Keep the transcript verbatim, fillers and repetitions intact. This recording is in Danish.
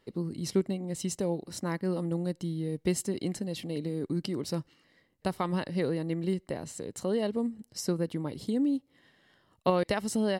i slutningen af sidste år snakkede om nogle af de bedste internationale udgivelser. Der fremhævede jeg nemlig deres tredje album, So That You Might Hear Me. Og derfor så havde jeg